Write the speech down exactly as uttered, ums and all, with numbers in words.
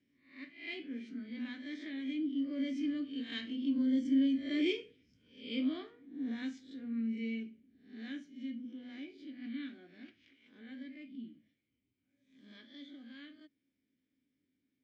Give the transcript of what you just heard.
এই প্রশ্ন যে বাতাস সারাদিন কি করেছিল, কাকে কি বলেছিল ইত্যাদি, এবং লাস্ট যে লাস্ট যে দুটো লাইন সেখানে আলাদা। আলাদাটা কি? বাতাস সবার